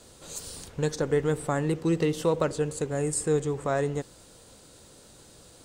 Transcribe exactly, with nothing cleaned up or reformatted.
next update में finally पूरी तरीके सौ परसेंट से गाइस जो फायर इंजन